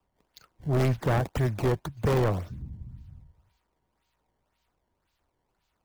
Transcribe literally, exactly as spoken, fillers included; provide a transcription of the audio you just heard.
We've got to get bail.